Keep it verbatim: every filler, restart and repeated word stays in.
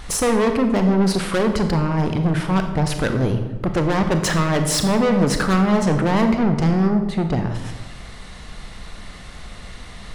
So wicked that he was afraid to die, and he fought desperately, but the rapid tide smothered his cries and dragged him down to death.